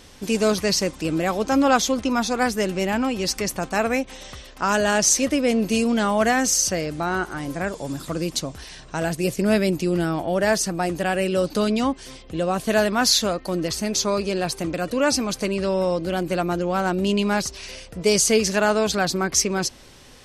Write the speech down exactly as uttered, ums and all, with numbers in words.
veintidós de septiembre, agotando las últimas horas del verano, y es que esta tarde a las siete y veintiuna horas se va a entrar, o mejor dicho, a las diecinueve y veintiuna horas va a entrar el otoño, y lo va a hacer además con descenso hoy en las temperaturas. Hemos tenido durante la madrugada mínimas de seis grados, las máximas